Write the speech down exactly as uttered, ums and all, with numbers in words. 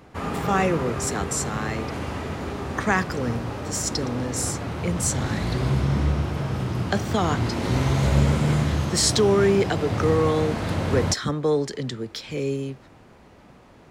Fireworks outside, crackling the stillness inside. A thought. The story of a girl who had tumbled into a cave,